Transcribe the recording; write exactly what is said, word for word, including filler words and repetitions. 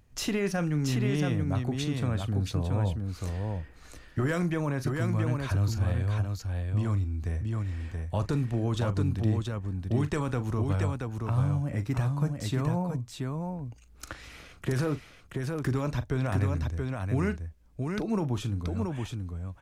칠일삼육님이 막곡 신청하시면서, 신청하시면서 요양병원에서 근무하는 간호사예요. 간호사예요. 미혼인데. 미혼인데. 어떤 보호자분들이, 어떤 보호자분들이 올 때마다 물어봐요. 올 때마다 물어봐요. 아, 애기 다 아, 컸죠. 애기 다 컸죠. 그래서 그래서 그동안 답변을 안 그동안 했는데. 답변을 안 했는데. 오늘 오늘 또 물어보시는 거예요. 또 물어보시는 거예요.